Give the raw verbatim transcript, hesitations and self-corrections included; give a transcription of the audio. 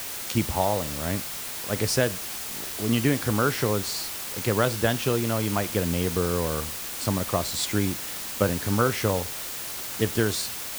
keep hauling, right? Like I said, when you're doing commercial, it's like a residential, you know, you might get a neighbor or someone across the street. But in commercial, if there's